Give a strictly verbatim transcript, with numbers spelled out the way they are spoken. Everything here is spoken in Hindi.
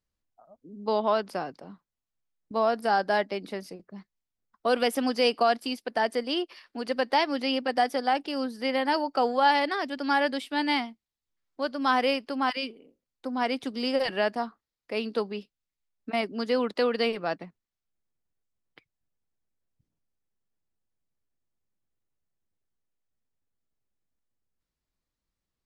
बहुत ज्यादा, बहुत ज्यादा अटेंशन सीखा। और वैसे मुझे एक और चीज पता चली। मुझे पता है, मुझे ये पता चला कि उस दिन है ना, वो कौवा है ना जो तुम्हारा दुश्मन है, वो तुम्हारे तुम्हारी तुम्हारी चुगली कर रहा था कहीं तो भी। मैं मुझे उड़ते उड़ते ये बात है।